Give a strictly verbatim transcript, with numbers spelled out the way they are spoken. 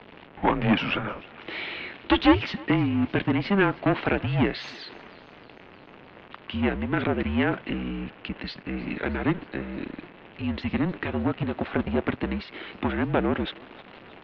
Bon dia, Susana. Tots ells eh, perteneixen a cofradies, que a mi m'agradaria eh, que eh, anaren eh, i ens digueren cada un a quina cofradia perteneix, posarem valor els